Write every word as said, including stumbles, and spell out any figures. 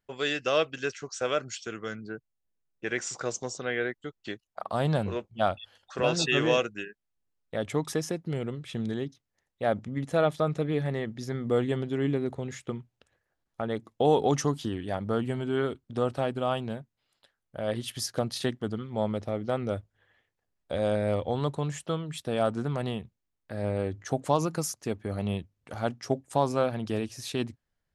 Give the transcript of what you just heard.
Huawei'yi daha bile çok sever müşteri bence. Gereksiz kasmasına gerek yok ki. Aynen. Orada Ya kural ben de şeyi tabii, var diye. ya çok ses etmiyorum şimdilik. Ya bir bir taraftan tabii hani bizim bölge müdürüyle de konuştum. Hani o o çok iyi. Yani bölge müdürü dört aydır aynı. Ee, hiçbir sıkıntı çekmedim Muhammed abiden de. Ee, onunla konuştum işte, ya dedim hani e, çok fazla kasıt yapıyor. Hani her çok fazla hani gereksiz şey